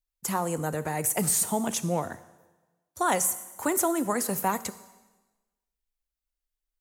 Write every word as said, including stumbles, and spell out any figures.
Italian leather bags, and so much more. Plus, Quince only works with factory...